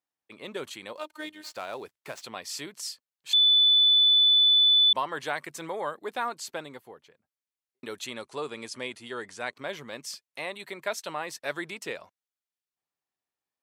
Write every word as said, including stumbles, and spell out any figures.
Indochino, upgrade your style with customized suits, bomber jackets, and more without spending a fortune. Indochino clothing is made to your exact measurements, and you can customize every detail.